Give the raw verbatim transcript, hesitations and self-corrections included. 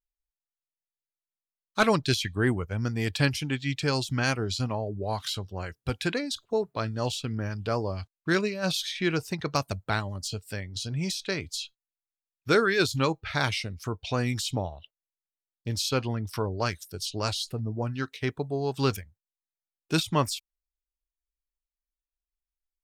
I don't disagree with him, and the attention to details matters in all walks of life, but today's quote by Nelson Mandela really asks you to think about the balance of things, and he states, "There is no passion for playing small, in settling for a life that's less than the one you're capable of living." This month's